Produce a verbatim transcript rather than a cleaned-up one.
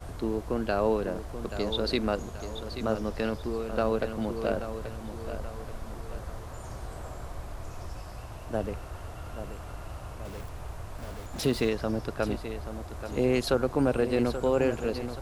tuvo con la obra, lo pienso así, más, más no que no pudo ver la obra como tal. Dale, dale, dale. Sí, sí, esa me toca a mí. Sí, sí, esa me toca a mí. Eh, solo comer relleno por el resto.